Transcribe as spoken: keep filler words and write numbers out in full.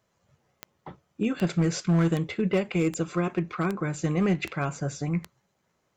You have missed more than two decades of rapid progress in image processing.